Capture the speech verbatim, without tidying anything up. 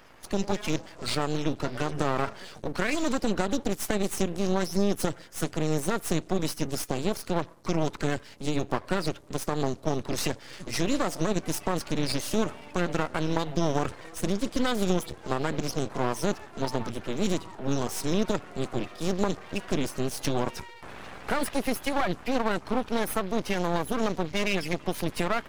в том пути Жан-Люка Годара. Украину в этом году представит Сергей Лазница с экранизацией повести Достоевского «Кроткая». Ее покажут в основном конкурсе. Жюри возглавит испанский режиссер Педро Альмодовар. Среди кинозвезд на набережной Круазет можно будет увидеть Уилла Смита, Николь Кидман и Кристен Стюарт. Каннский фестиваль – первое крупное событие на Лазурном побережье после теракта